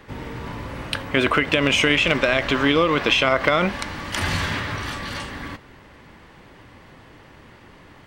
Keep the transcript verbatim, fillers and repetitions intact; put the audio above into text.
Here's a quick demonstration of the active reload with the shotgun.